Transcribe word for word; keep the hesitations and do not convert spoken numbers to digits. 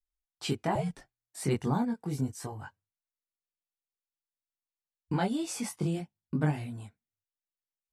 Читает Светлана Кузнецова. Моей сестре Брайоне.